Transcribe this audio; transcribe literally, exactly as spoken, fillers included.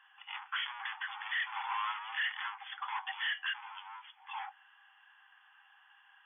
Action British Orange and Scottish Children's Pop.